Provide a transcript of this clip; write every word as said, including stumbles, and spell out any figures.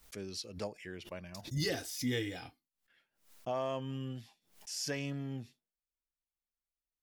his adult years by now. Yes. Yeah. Yeah. Um, same